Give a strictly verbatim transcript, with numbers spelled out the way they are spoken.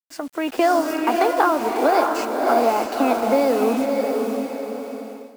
Some free kills. I think that was a glitch. Oh yeah, I can't do.